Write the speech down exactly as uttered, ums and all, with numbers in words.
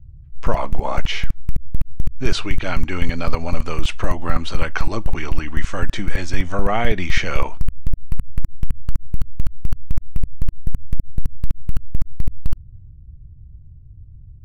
Progwatch. This week I'm doing another one of those programs that I colloquially refer to as a variety show.